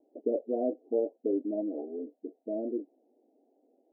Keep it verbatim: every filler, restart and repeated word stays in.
The Get Rad four-speed manual was the standard